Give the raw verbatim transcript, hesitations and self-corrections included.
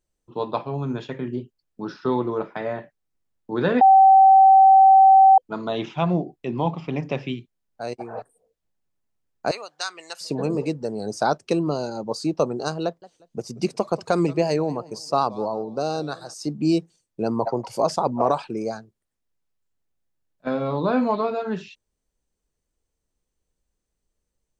وتوضح لهم المشاكل دي والشغل والحياة. وده بي- لما يفهموا الموقف اللي انت فيه. ايوه، ايوه، الدعم النفسي مهم جدا. يعني ساعات كلمة بسيطة من اهلك بتديك طاقة تكمل بيها يومك الصعب، او ده انا حسيت بيه لما كنت في اصعب مراحلي يعني. أه والله الموضوع ده مش